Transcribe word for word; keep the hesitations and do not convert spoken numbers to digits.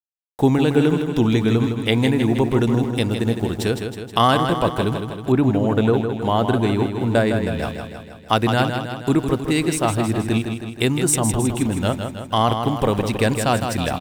കുമിളകളും തുള്ളികളും എങ്ങനെ രൂപപ്പെടുന്നു എന്നതിനെക്കുറിച്ച് ആരുടെ പക്കലും ഒരു മോഡലോ മാതൃകയോ ഉണ്ടായിരുന്നില്ല. അതിനാൽ ഒരു പ്രത്യേക സാഹചര്യത്തിൽ എന്ത് സംഭവിക്കുമെന്ന് ആർക്കും പ്രവചിക്കാൻ സാധിച്ചില്ല.